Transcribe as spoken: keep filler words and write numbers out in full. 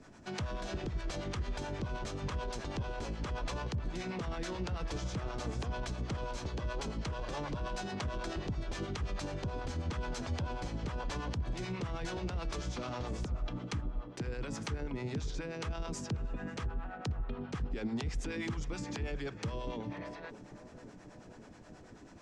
Nie mają na to szans. Nie mają na to szans. Teraz chcemy jeszcze raz. Ja nie chcę już bez ciebie, bo